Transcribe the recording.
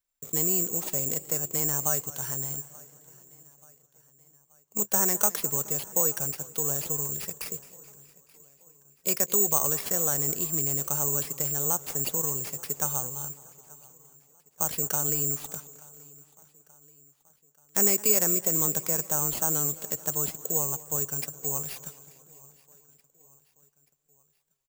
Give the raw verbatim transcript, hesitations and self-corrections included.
ne niin usein, etteivät ne enää vaikuta häneen. Mutta hänen kaksivuotias poikansa tulee surulliseksi. Eikä Tuuva ole sellainen ihminen, joka haluaisi tehdä lapsen surulliseksi tahallaan. Varsinkaan Liinusta. Hän ei tiedä, miten monta kertaa on sanonut, että voisi kuolla poikansa puolesta.